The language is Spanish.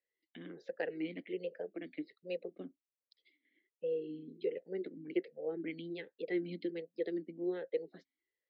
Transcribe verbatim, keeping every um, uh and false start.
a sacarme de la clínica para que esté con mi papá. Eh, yo le comento como que tengo hambre, niña, y también yo también, yo también tengo, tengo fastidio.